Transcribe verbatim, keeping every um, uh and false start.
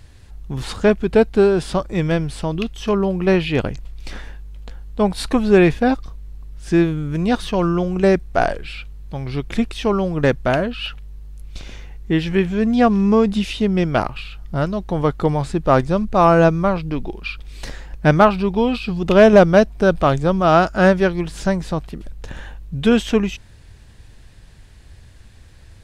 vous serez peut-être euh, et même sans doute sur l'onglet Gérer. Donc ce que vous allez faire, c'est venir sur l'onglet Page. Donc je clique sur l'onglet Page et je vais venir modifier mes marges. Hein, donc on va commencer par exemple par la marge de gauche. La marge de gauche, je voudrais la mettre par exemple à un virgule cinq centimètres. Deux solutions.